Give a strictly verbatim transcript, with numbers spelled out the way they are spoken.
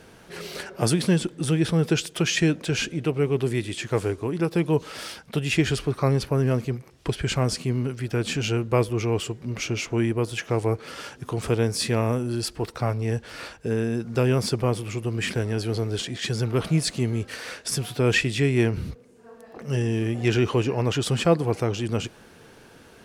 A z drugiej strony, z drugiej strony też coś się też i dobrego dowiedzieć, ciekawego. I dlatego to dzisiejsze spotkanie z panem Jankiem Pospieszanskim widać, że bardzo dużo osób przyszło i bardzo ciekawa konferencja, spotkanie dające bardzo dużo do myślenia, związane też i z księdzem Blachnickim i z tym, co teraz się dzieje, jeżeli chodzi o naszych sąsiadów, a także i w naszych